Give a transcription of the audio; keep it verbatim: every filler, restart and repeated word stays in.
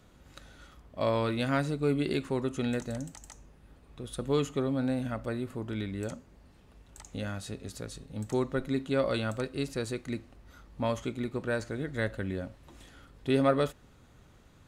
और यहाँ से कोई भी एक फ़ोटो चुन लेते हैं। तो सपोज़ करो मैंने यहाँ पर ये फ़ोटो ले लिया, यहाँ से इस तरह से इंपोर्ट पर क्लिक किया और यहाँ पर इस तरह से क्लिक माउस के क्लिक को प्रेस करके ड्रैग कर लिया। तो ये हमारे पास